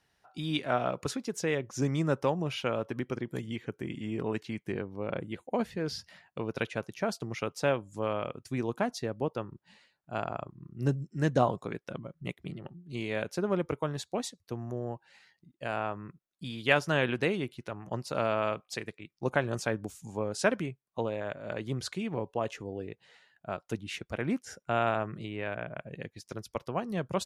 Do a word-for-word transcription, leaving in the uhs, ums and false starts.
І, по суті, це як заміна тому, що тобі потрібно їхати і летіти в їх офіс, витрачати час, тому що це в твоїй локації або там недалеко від тебе, як мінімум. І це доволі прикольний спосіб, тому... І я знаю людей, які там, он, цей такий локальний онсайт був в Сербії, але їм з Києва оплачували тоді ще переліт і якесь транспортування просто